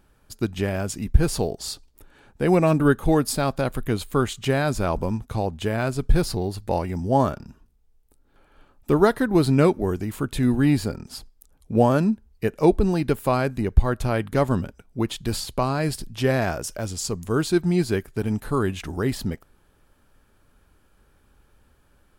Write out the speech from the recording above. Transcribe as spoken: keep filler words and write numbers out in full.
the Jazz Epistles. They went on to record South Africa's first jazz album called Jazz Epistles Volume one. The record was noteworthy for two reasons. One, it openly defied the apartheid government, which despised jazz as a subversive music that encouraged race mixing.